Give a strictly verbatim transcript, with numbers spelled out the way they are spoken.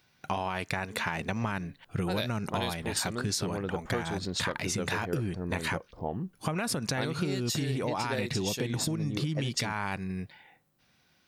oil การขายน้ำมันหรือว่า non oil นะครับคือส่วนของการขายสินค้าอื่นนะครับความน่าสนใจก็คือ พี ที โอ อาร์ เนี่ยถือว่าเป็นหุ้นที่มีการ